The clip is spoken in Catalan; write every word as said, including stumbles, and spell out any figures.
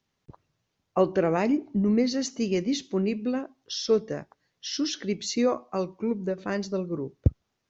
El treball només estigué disponible sota subscripció al club de fans del grup.